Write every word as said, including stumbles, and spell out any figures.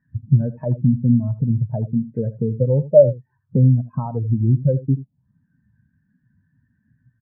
you know, patients and marketing to patients directly, but also being a part of the ecosystem.